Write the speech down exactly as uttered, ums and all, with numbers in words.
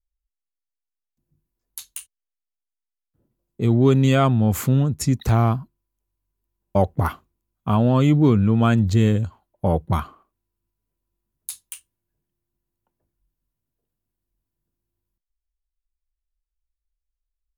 Èwo ni a mọ̀ fún títa ọ̀pá? Àwọn Ígbò ló máa ń jẹ ọ̀pá.